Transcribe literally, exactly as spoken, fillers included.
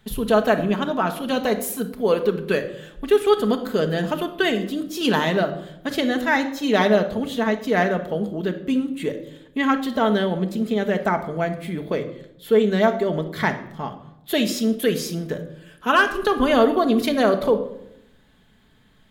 塑胶袋里面，他都把塑胶袋刺破了，对不对？我就说怎么可能？他说对，已经寄来了，而且呢他还寄来了，同时还寄来了澎湖的冰卷，因为他知道呢我们今天要在大鹏湾聚会，所以呢要给我们看哈最新最新的。好啦，听众朋友，如果你们现在有透